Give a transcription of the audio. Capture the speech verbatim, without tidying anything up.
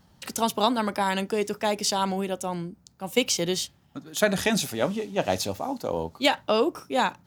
transparant naar elkaar en dan kun je toch kijken samen hoe je dat dan kan fixen. Dus zijn er grenzen voor jou? Want je, je rijdt zelf auto ook. Ja, ook. Ja.